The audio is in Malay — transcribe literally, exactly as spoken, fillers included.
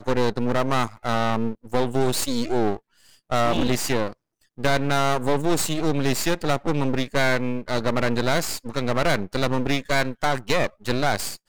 Korea temu ramah um, Volvo C E O uh, Malaysia. Dan uh, Volvo C E O Malaysia telah pun memberikan uh, gambaran jelas, bukan gambaran, telah memberikan target jelas